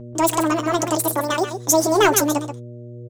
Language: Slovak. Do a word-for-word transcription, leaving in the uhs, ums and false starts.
Dojsť k tomu máme, máme doktori ste spomínali, že ich nenaučíme do